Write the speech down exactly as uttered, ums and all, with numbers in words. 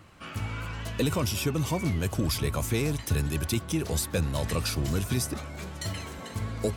Eller kanskje København med koselige kaféer, trendy butikker og spennende attraksjoner frister?